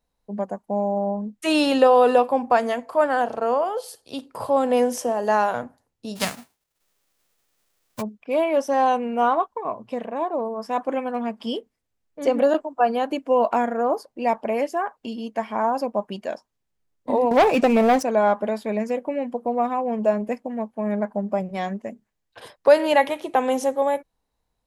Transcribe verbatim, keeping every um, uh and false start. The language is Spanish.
Un patacón. Sí, lo, lo acompañan con arroz y con ensalada. Y ya. Ok, o sea, nada más como, qué raro. O sea, por lo menos aquí Ujú. siempre se acompaña tipo arroz, la presa y tajadas o papitas. O bueno, y también la ensalada, pero suelen ser como un poco más abundantes como con el acompañante. Pues mira que aquí también se come